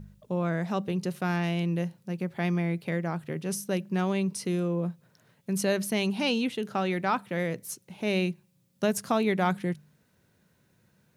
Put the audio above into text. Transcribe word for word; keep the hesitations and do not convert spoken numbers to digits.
or helping to find like a primary care doctor, just like knowing to, instead of saying, hey, you should call your doctor, it's, hey, let's call your doctor.